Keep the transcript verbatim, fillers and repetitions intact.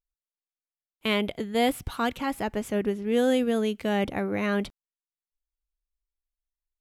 And this podcast episode was really, really good around